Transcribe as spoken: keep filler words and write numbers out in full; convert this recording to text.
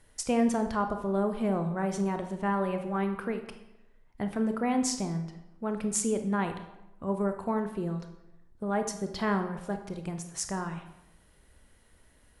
stands on top of a low hill rising out of the valley of Wine Creek, and from the grandstand one can see at night, over a cornfield, the lights of the town reflected against the sky.